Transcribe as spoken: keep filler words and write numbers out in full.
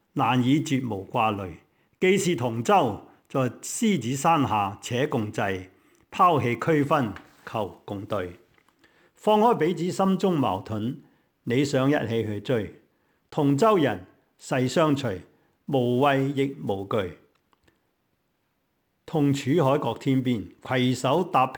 難以絕無掛慮。既是同舟，在獅子山下且共濟，拋棄區分求共對。放開彼此心中矛盾，你想一起去追。同舟人誓相隨，無畏亦無懼。同處海角天邊，攜手踏